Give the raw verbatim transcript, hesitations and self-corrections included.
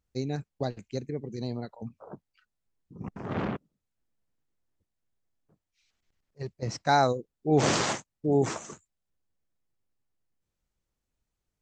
proteínas, cualquier tipo de proteína yo me la como. El pescado, uff, uff.